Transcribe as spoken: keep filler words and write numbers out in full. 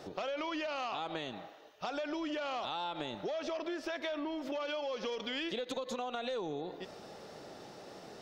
Alléluia. Amen. Alléluia. Amen. Aujourd'hui, ce que nous voyons aujourd'hui,